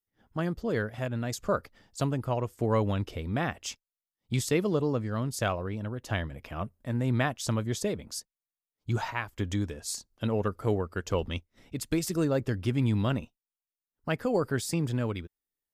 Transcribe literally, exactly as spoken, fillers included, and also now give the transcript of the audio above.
My employer had a nice perk, something called a four oh one K match. You save a little of your own salary in a retirement account, and they match some of your savings. You have to do this, an older coworker told me. It's basically like they're giving you money. My coworker seemed to know what he was